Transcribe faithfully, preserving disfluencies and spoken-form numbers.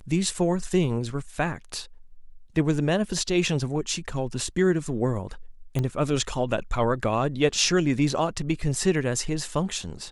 These four things were facts. They were the manifestations of what she called the spirit of the world, and if others called that power God, yet surely these ought to be considered as his functions.